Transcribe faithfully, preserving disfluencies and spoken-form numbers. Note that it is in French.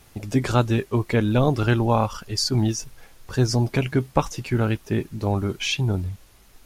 Les techniques dégradées auxquelles l'Indre-et-Loire est soumise présentent quelques particularités dans le chinnonais.